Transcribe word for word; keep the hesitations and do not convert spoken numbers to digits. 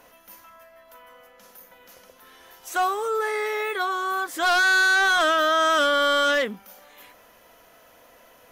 So little time.